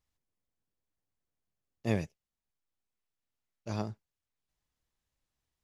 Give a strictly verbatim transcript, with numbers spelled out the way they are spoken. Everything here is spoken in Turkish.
Evet. Daha